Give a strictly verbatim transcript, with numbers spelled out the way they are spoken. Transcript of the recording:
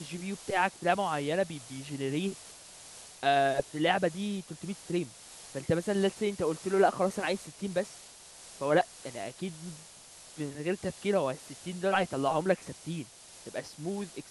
الجي بي يو بتاعك في لعبه معينه بيجنريت آه في اللعبه دي ثلاثمية فريم، فانت مثلا لسه انت قلت له لا خلاص انا عايز ستين بس، فهو لا يعني اكيد من غير تفكير هو ال ستين دول هيطلعهم لك ثابتين، تبقى سموث